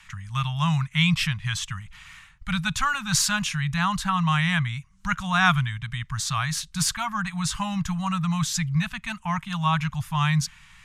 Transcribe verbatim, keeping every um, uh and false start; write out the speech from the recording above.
let alone ancient history. But at the turn of this century, downtown Miami, Brickell Avenue to be precise, discovered it was home to one of the most significant archaeological finds